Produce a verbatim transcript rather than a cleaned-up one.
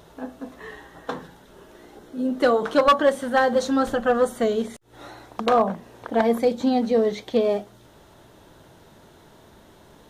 Então, o que eu vou precisar, deixa eu mostrar pra vocês. Bom, pra receitinha de hoje, que é